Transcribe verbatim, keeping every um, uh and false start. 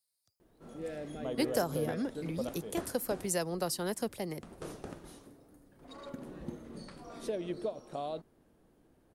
Le thorium, lui, est quatre fois plus abondant sur notre planète.